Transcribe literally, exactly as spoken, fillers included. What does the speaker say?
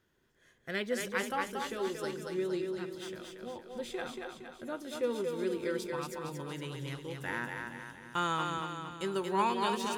And I just, and I, just I thought the show was like really, really the show. Well, the show. I thought the show was really irresponsible in the way they handled that. Um, in the wrong, I was just